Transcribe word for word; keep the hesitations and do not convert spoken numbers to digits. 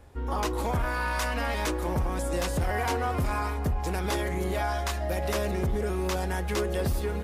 Okwana ya konse sorry no pa. Tuna Maria, but then you and I drew the